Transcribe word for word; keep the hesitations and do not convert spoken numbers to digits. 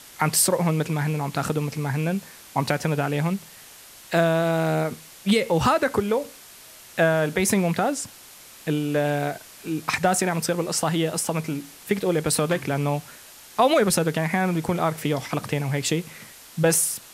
عم تسرقهم مثل ما هن وعم تاخذهم مثل ما هن وعم تعتمد عليهم. آه وهذا كله آه البيسنج ممتاز. الأحداث اللي عم تصير بالقصة هي قصة مثل فيك تقول إبسودك، لأنه أو مو إبسودك يعني أحيانا بيكون الأرك فيه حلقتين أو هيك شيء، بس